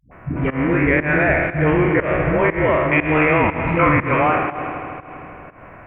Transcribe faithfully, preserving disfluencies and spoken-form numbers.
Young Lee F X, Deluca, Boy Club, and Leon, starting July